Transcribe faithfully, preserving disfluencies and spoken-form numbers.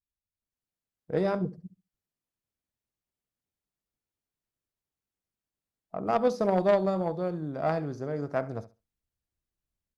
ايه يا عم؟ لا بص، الموضوع والله موضوع الاهلي والزمالك ده تعبني نفسي.